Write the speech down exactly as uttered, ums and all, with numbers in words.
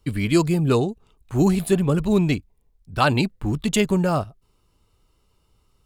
Video గేమ్లో ఊహించని మలుపు ఉంది. దాన్ని పూర్తి చెయ్యకుండా.